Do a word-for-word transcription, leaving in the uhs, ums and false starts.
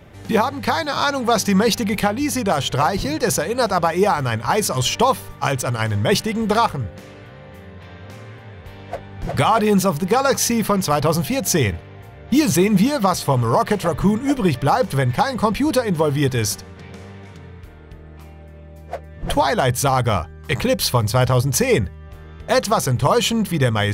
Wir haben keine Ahnung, was die mächtige Khaleesi da streichelt, es erinnert aber eher an ein Eis aus Stoff als an einen mächtigen Drachen. Guardians of the Galaxy von zweitausendvierzehn. Hier sehen wir, was vom Rocket Raccoon übrig bleibt, wenn kein Computer involviert ist. Twilight Saga, Eclipse von zweitausendzehn. Etwas enttäuschend, wie der